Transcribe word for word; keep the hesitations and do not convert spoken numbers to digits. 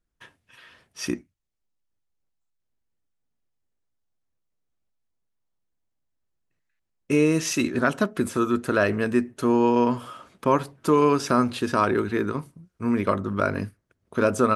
Sì, e sì, in realtà ha pensato tutto lei, mi ha detto Porto San Cesario, credo, non mi ricordo bene, quella zona